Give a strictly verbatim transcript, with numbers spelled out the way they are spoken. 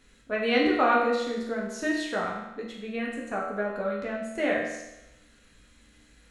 By the end of August, she was growing so strong that she began to talk about going downstairs.